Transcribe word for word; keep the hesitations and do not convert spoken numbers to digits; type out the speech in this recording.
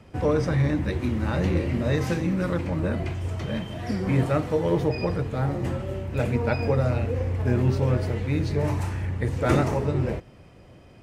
Toda esa gente y nadie, nadie se digna responder. ¿sí? Uh-huh. Y están todos los soportes, están la bitácora del uso del servicio, están las órdenes de